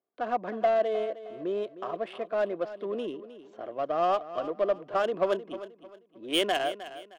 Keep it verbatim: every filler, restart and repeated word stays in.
तः भण्डारे मे आवश्यकानि वस्तूनि सर्वदा अनुपलब्धानि भवन्ति, येन